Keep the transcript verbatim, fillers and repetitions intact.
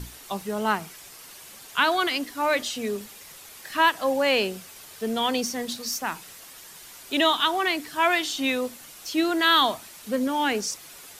of your life. I want to encourage you, cut away the non-essential stuff. You know, I want to encourage you, tune out the noise